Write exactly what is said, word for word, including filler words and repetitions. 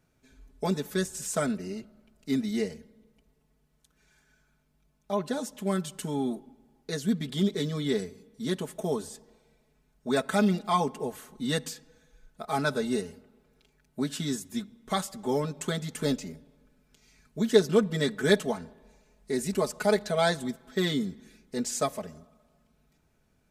on the first Sunday in the year. I'll just want to, as we begin a new year, yet of course, we are coming out of yet another year, which is the past gone twenty twenty, which has not been a great one, as it was characterized with pain and suffering.